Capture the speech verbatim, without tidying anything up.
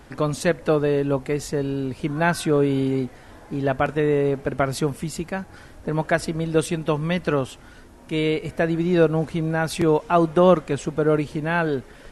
El concepto de lo que es el gimnasio y, y la parte de preparación física. Tenemos casi mil doscientos metros que está dividido en un gimnasio outdoor que es súper original,